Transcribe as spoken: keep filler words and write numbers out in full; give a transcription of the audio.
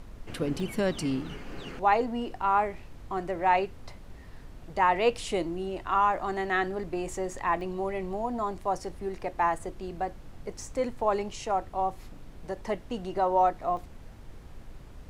twenty thirty. While we are on the right direction, we are on an annual basis adding more and more non-fossil fuel capacity, but it's still falling short of the thirty gigawatt of